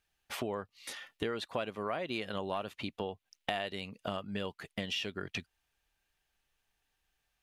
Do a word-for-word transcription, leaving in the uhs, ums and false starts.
before, there was quite a variety and a lot of people adding uh, milk and sugar to